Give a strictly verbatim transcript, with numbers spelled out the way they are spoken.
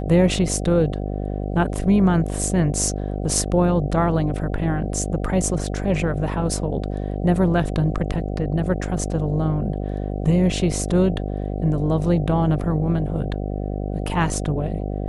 There she stood, not three months since, the spoiled darling of her parents, the priceless treasure of the household, never left unprotected, never trusted alone. There she stood, in the lovely dawn of her womanhood, a castaway,